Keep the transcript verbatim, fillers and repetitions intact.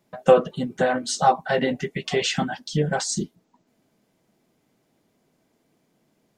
method in terms of identification accuracy.